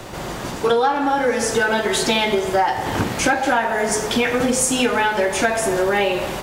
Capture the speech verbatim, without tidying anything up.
What a lot of motorists don't understand is that truck drivers can't really see around their trucks in the rain.